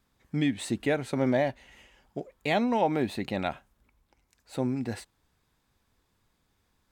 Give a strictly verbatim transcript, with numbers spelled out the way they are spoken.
musiker som är med. Och en av musikerna som det